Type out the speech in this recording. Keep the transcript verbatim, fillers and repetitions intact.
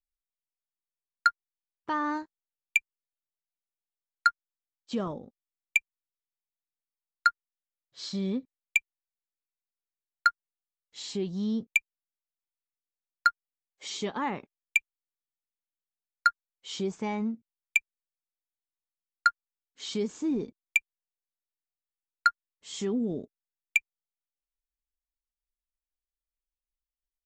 八、九、十、十一、十二、十三、十四、十五。